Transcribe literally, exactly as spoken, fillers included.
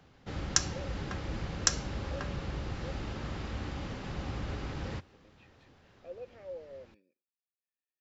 I love how um